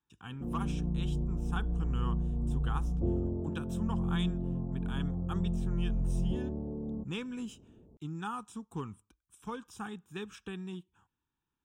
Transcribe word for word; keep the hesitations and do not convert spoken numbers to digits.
einen waschechten Cypreneur zu Gast und dazu noch einen mit einem ambitionierten Ziel, nämlich in naher Zukunft Vollzeit selbstständig